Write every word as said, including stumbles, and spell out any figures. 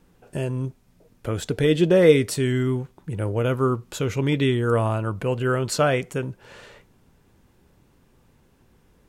and post a page a day to, you know, whatever social media you're on, or build your own site. And